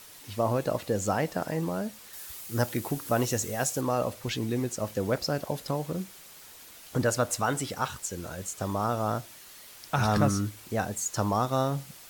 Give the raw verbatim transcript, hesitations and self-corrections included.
Ich war heute auf der Seite einmal und habe geguckt, wann ich das erste Mal auf Pushing Limits auf der Website auftauche. Und das war zwanzig achtzehn, als Tamara, Ach, krass. Ähm, ja, als Tamara